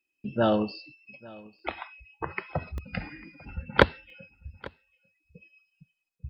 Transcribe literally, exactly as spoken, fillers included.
those those